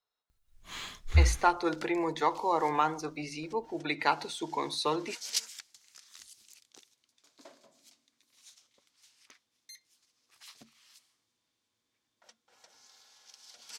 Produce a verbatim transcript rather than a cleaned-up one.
È stato il primo gioco a romanzo visivo pubblicato su console di